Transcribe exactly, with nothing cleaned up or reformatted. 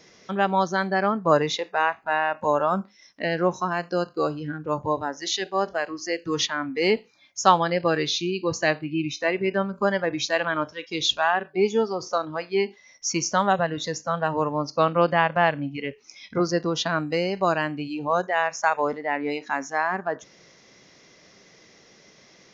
و مازندران بارش برف و باران رخ خواهد داد، گاهی همراه با وزش باد. و روز دوشنبه سامانه بارشی گستردگی بیشتری پیدا میکنه و بیشتر مناطق کشور به جز استانهای سیستان و بلوچستان و هرمزگان رو در بر میگیره. روز دوشنبه بارندگی ها در سواحل دریای خزر و